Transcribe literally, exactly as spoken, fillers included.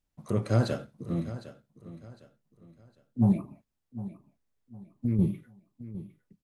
그렇게 하자. 그렇게 하자. 그렇게 하자. 그렇게 하자. 음, 음, 음, 음.